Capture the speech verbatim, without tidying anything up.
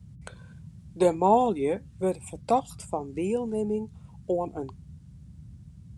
De manlju wurde fertocht fan dielnimming oan in